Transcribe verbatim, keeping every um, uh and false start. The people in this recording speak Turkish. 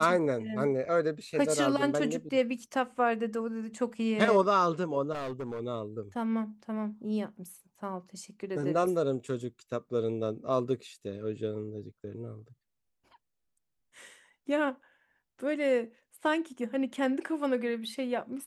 Çok Aynen iyi. hani öyle bir şeyler Kaçırılan aldım. Ben ne Çocuk bileyim. diye bir kitap var dedi. O dedi çok He iyi. onu aldım onu aldım onu aldım. Tamam tamam iyi yapmışsın. Sağ ol teşekkür Ben de ederiz. anlarım çocuk kitaplarından. Aldık işte hocanın dediklerini aldık. Ya böyle sanki ki hani kendi kafana göre bir şey yapmış